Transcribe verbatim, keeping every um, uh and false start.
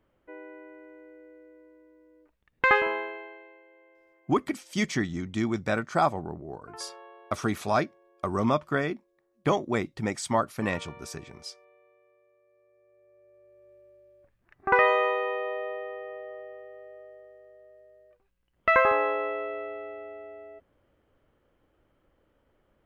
What could future you do with better travel rewards? A free flight? A room upgrade? Don't wait to make smart financial decisions.